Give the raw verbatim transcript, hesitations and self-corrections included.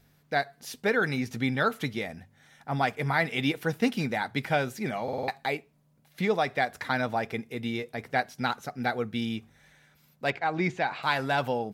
that spitter needs to be nerfed again. I'm like, am I an idiot for thinking that? Because, you know, I feel like that's kind of like an idiot. Like, that's not something that would be, like, at least at high level,